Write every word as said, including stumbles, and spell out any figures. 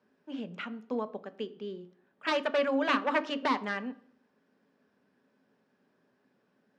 ไม่เห็นทำตัวปกติดีใครจะไปรู้ล่ะว่าเขาคิดแบบนั้น